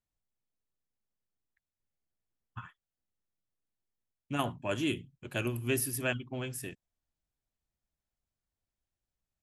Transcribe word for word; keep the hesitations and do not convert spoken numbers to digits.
Não, pode ir. Eu quero ver se você vai me convencer.